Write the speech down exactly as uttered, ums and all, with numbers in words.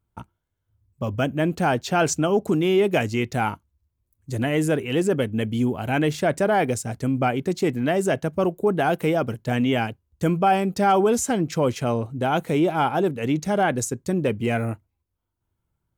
Babban ɗanta Charles na uku ne ya gaje ta. Jana'izar Elizabeth na biyu a ranar sha tara ga Satumba ita ce jana'iza ta farko da aka yi a Birtaniya tun bayan ta Winston Churchill da aka yi a alif ɗari tara da sittin da biyar.